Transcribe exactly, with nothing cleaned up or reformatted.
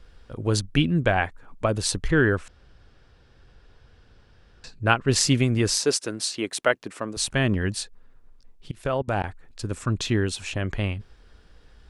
was beaten back by the superior, not receiving the assistance he expected from the Spaniards. He fell back to the frontiers of Champagne.